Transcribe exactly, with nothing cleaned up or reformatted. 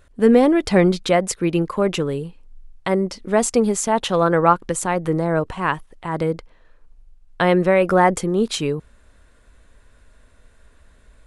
The man returned Jed's greeting cordially, and, resting his satchel on a rock beside the narrow path, added, "I am very glad to meet you."